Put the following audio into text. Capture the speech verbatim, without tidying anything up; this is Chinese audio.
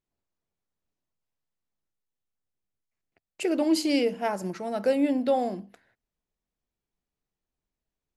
这个东西，哎呀，怎么说呢？跟运动